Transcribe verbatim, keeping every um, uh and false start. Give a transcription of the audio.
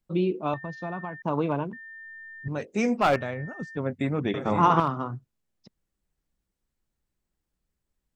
अभी फर्स्ट वाला पार्ट था वही वाला ना? मैं तीन पार्ट आए हैं ना उसके, मैं तीनों देखा हूँ। हाँ हाँ हाँ।